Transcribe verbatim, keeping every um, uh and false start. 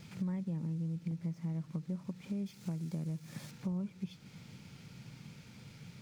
مریم اگه میدونه پسر خوبی، خب چه اشکالی داره باهاش بیشتر